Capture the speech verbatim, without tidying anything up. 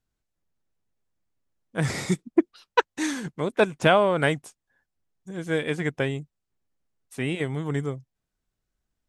Me gusta el Chao Knights. Ese, ese que está ahí. Sí, es muy bonito.